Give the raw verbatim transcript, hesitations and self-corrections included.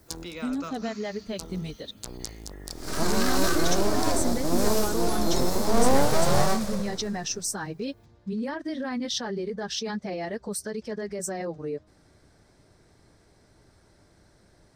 Günün xəbərləri təqdim edir. Dünyanın üç ölkəsində filialları olan çılgın şirkətlərin dünyaca məşhur sahibi, milyarder Ryanair şalleri daşıyan təyyarə Kosta Rikada qəzaya uğrayıb.